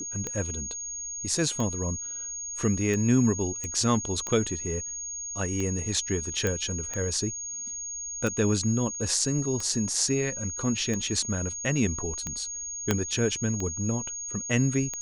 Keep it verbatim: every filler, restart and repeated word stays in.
and evident. He says farther on, from the innumerable examples quoted here, that is in the history of the Church and of heresy, that there was not a single sincere and conscientious man of any importance whom the churchmen would not, from envy